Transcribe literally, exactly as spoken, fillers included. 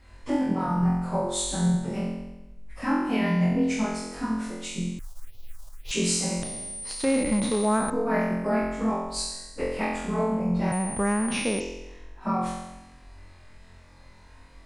The mom at cold stone bed. Come here and let me try to comfort you, she said, stooping to wipe away the great drops that kept rolling down her brown cheek. Half